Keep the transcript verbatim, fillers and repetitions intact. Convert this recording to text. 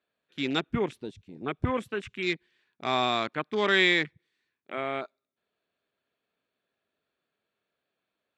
наперсточки, наперсточки, которые